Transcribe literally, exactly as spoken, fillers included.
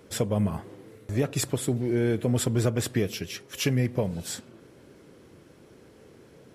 osoba ma. W jaki sposób tą osobę zabezpieczyć? W czym jej pomóc?